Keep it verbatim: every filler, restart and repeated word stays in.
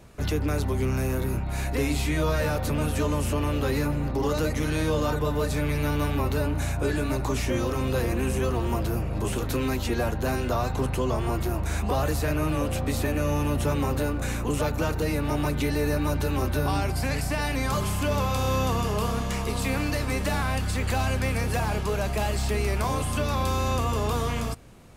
Fark etmez bugünle yarın, değişiyor hayatımız, yolun sonundayım. Burada gülüyorlar babacım, inanamadım. Ölüme koşuyorum da henüz yorulmadım. Bu sırtımdakilerden daha kurtulamadım. Bari sen unut, bir seni unutamadım. Uzaklardayım ama gelirim adım adım. Artık sen yoksun, içimde bir dert çıkar beni der. Bırak her şeyin olsun.